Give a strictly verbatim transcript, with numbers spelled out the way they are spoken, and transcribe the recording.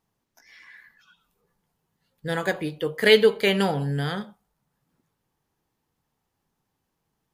Non ho capito. Credo che non?